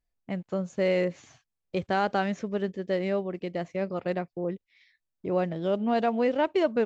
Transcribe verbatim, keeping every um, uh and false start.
Entonces estaba también súper entretenido porque te hacía correr a full. Y bueno, yo no era muy rápido,